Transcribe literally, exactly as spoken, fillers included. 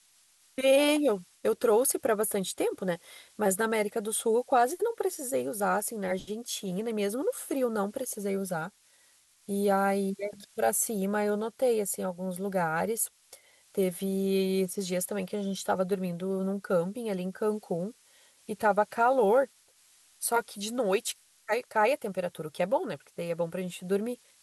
Tenho, eu trouxe pra bastante tempo, né, mas na América do Sul eu quase não precisei usar, assim, na Argentina e mesmo no frio não precisei usar. E aí aqui pra cima eu notei, assim, alguns lugares. Teve esses dias também que a gente estava dormindo num camping ali em Cancún e estava calor, só que de noite cai cai a temperatura, o que é bom, né, porque daí é bom pra gente dormir.